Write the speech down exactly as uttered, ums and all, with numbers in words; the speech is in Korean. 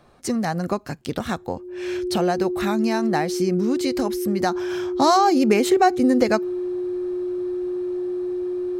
나는 것 같기도 하고. 전라도 광양 날씨 무지 덥습니다. 아, 이 매실밭 있는 데가